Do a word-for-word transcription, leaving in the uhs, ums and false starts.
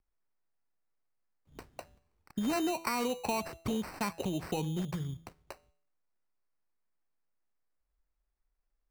Yellow arrow cuts two circles for middle.